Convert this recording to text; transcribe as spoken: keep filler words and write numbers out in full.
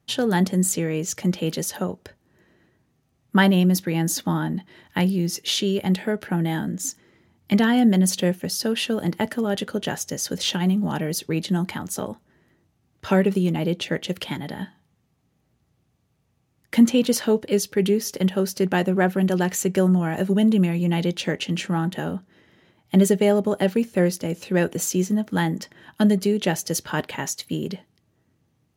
special Lenten series, Contagious Hope. My name is Brienne Swan. I use she and her pronouns, and I am Minister for Social and Ecological Justice with Shining Waters Regional Council, part of the United Church of Canada. Contagious Hope is produced and hosted by the Reverend Alexa Gilmore of Windermere United Church in Toronto, and is available every Thursday throughout the season of Lent on the Do Justice podcast feed.